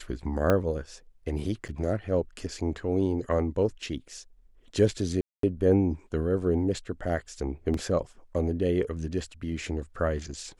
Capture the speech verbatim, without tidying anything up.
which was marvelous, and he could not help kissing Colleen on both cheeks, just as it had been the Reverend Mister Paxton himself on the day of the distribution of prizes.